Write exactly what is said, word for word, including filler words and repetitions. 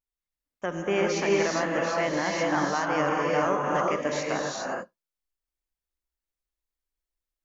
També s'han gravat escenes en l'àrea rural d'aquest estat.